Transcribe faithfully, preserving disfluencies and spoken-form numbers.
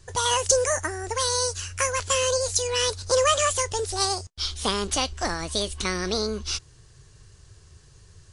Bells jingle all the way. Oh, what fun it is to ride in a one-horse open sleigh. Santa Claus is coming.